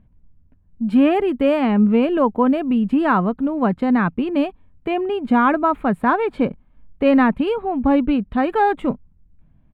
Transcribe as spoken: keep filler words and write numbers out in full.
જે રીતે એમવે લોકોને બીજી આવકનું વચન આપીને તેમની જાળમાં ફસાવે છે, તેનાથી હું ભયભીત થઈ ગયો છું.